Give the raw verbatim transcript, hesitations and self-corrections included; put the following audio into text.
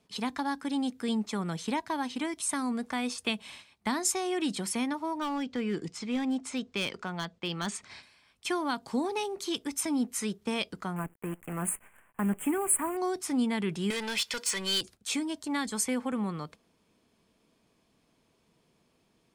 平川クリニック院長の平川博之さんをお迎えして、男性より女性の方が多いといううつ病について伺っています。今日は更年期うつについて伺っていきます。あの昨日産後うつになる理由の一つに急激な女性ホルモンの